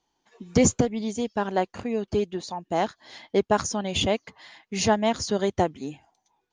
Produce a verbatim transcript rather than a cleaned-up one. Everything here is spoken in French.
Déstabilisé par la cruauté de son père et par son échec, Jamer se rétablit.